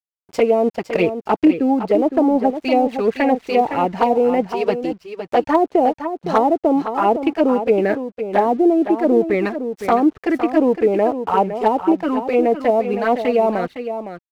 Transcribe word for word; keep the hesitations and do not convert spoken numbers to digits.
चयान् चक्रे अपि तु जनसमूहस्य शोषणस्य आधारेण जीवति। तथा च भारतम् आर्थिकरूपेण, राजनैतिकरूपेण, सांस्कृतिकरूपेण, आध्यात्मिकरूपेण च विनाशयामास।